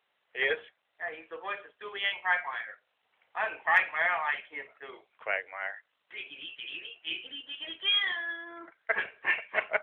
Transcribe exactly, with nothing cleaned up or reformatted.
He is? Yeah, he's the voice of Scooby and Quagmire. I'm Quagmire, I like him too. Quagmire. Diggity, diggity, diggity, diggity, diggity.